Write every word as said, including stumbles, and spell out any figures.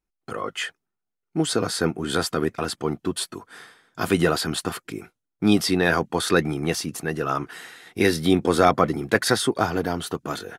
Proč? Musela jsem už zastavit alespoň tuctu a viděla jsem stovky. Nic jiného poslední měsíc nedělám. Jezdím po západním Texasu a hledám stopaře.